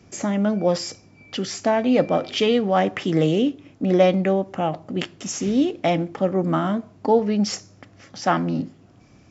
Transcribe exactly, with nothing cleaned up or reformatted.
assignment was to study about J Y Pillay, Milendo Parvizi, and Perumal Govindasamy.